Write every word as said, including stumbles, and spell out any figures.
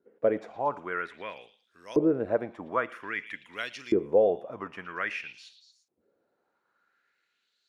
but it's hardware as well, rather than having to wait for it to gradually evolve over generations.